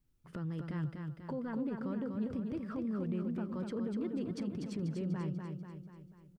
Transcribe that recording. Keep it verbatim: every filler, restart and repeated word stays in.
và ngày càng cố gắng để có được những thành tích không ngờ đến và có chỗ đứng nhất định trong thị trường game bài.